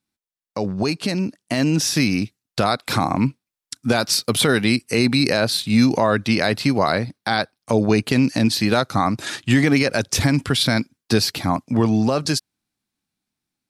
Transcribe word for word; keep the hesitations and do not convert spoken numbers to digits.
awaken n c dot com. That's absurdity, A B S U R D I T Y, at awaken n c dot com. You're going to get a ten percent discount. We'd love to